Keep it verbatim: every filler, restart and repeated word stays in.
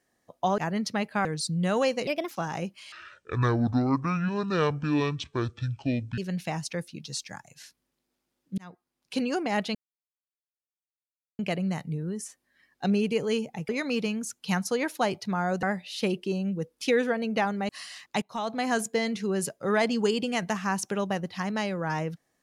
all got into my car. There's no way that you're going to fly. And I would order you an ambulance, but I think it'll be even faster if you just drive. Now, can you imagine getting that news? Immediately, I go to your meetings, cancel your flight tomorrow. They're shaking with tears running down my. I called my husband, who was already waiting at the hospital by the time I arrived.